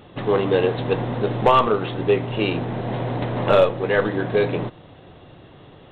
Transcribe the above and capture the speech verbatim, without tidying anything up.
twenty minutes, but the thermometer is the big key uh, whenever you're cooking.